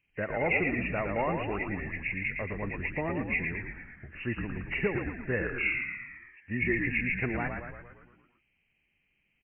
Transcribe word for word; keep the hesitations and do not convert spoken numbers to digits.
That also means that law enforcement agencies are the ones responding to and frequently killing bears. These agencies can lack